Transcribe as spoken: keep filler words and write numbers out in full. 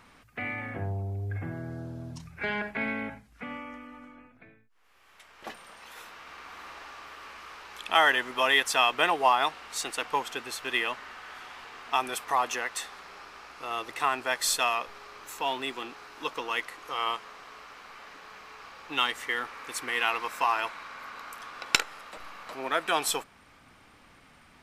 Alright everybody, it's uh, been a while since I posted this video on this project, uh, the Convex uh, Fallen Eagle look-alike uh, knife here that's made out of a file. And what I've done so